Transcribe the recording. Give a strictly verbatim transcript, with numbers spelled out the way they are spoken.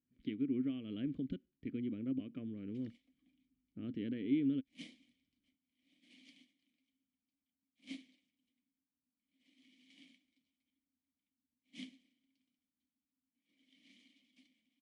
chịu cái rủi ro là lỡ em không thích thì coi như bạn đã bỏ công rồi, đúng không? Đó, thì ở đây ý em nói là